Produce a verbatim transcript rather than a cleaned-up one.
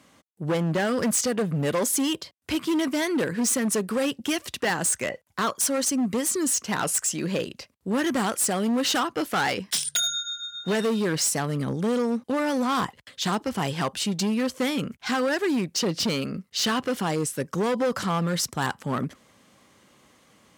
Window instead of middle seat? Picking a vendor who sends a great gift basket? Outsourcing business tasks you hate? What about selling with Shopify? Whether you're selling a little or a lot, Shopify helps you do your thing, however you cha-ching. Shopify is the global commerce platform